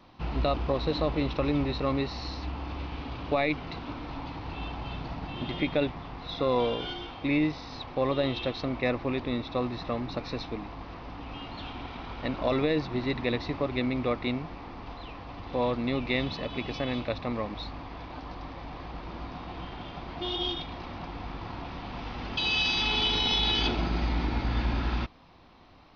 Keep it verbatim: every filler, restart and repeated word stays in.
The process of installing this ROM is quite difficult, so please follow the instruction carefully to install this ROM successfully, and always visit galaxy four gaming dot in for new games, application and custom ROMs.